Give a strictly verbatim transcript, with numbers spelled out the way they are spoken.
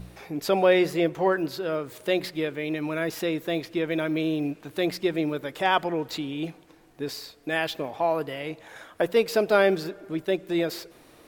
in some ways, the importance of Thanksgiving, and when I say Thanksgiving, I mean the Thanksgiving with a capital T, this national holiday. I think sometimes we think this